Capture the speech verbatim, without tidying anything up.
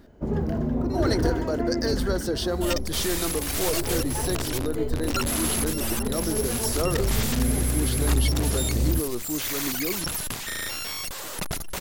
Good morning to everybody, but Ezra Hashem, we're up to share number four thirty-six. We're learning today the Refuah Shlema Binyamin ben Sarah, Refuah Shlema Shmuel ben Tehila, Refuah Shlema Yogi.